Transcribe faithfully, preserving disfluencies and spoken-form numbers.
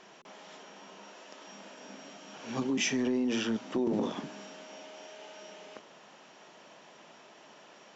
могучие рейнджеры турбо